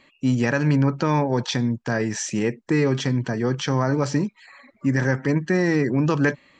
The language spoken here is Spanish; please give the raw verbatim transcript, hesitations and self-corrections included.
y ya era el minuto ochenta y siete, ochenta y ocho, algo así, y de repente un doblete.